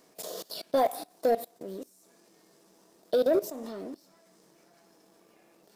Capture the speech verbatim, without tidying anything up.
But there's Reese, Aiden sometimes,